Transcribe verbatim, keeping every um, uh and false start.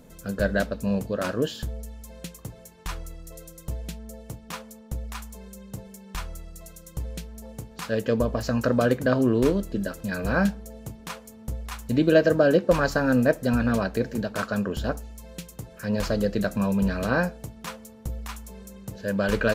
agar dapat mengukur arus. Saya coba pasang terbalik dahulu, tidak nyala. Jadi bila terbalik pemasangan L E D jangan khawatir tidak akan rusak, hanya saja tidak mau menyala. Saya balik lagi.